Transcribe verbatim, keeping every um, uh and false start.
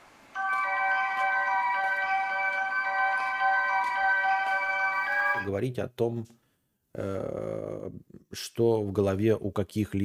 Говорить о том, что в голове у каких-либо